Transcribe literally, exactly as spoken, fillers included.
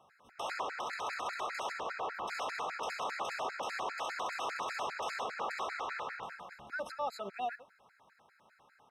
That's awesome, man.